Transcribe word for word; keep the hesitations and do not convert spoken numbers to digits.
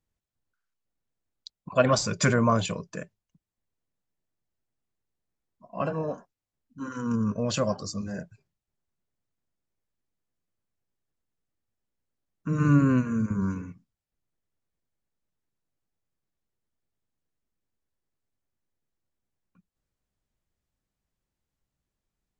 わかりますトゥルーマンショーって。あれも、うん、面白かったですよね。うーん。